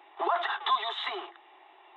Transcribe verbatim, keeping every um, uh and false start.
What do you see?